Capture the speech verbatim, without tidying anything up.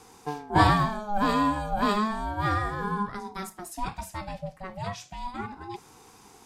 Wow, wow, wow, wow. Also das passiert, das war der Klavierspieler.